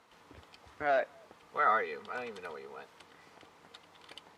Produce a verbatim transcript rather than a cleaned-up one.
Right. Where are you? I don't even know where you went.